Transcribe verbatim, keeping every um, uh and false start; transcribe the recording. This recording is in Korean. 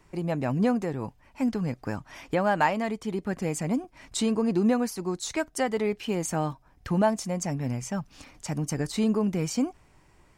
이면 명령대로 행동했고요. 영화 마이너리티 리포트에서는 주인공이 누명을 쓰고 추격자들을 피해서 도망치는 장면에서 자동차가 주인공 대신